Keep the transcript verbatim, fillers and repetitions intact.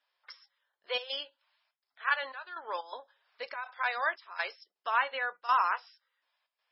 They had another role that got prioritized by their boss